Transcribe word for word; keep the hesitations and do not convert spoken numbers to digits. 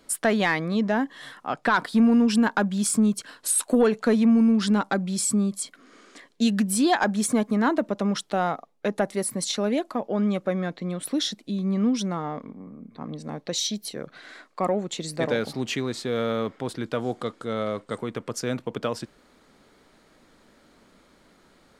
состоянии, да, как ему нужно объяснить, сколько ему нужно объяснить. И где объяснять не надо, потому что это ответственность человека, он не поймет и не услышит, и не нужно, там, не знаю, тащить корову через дорогу. Это случилось после того, как какой-то пациент попытался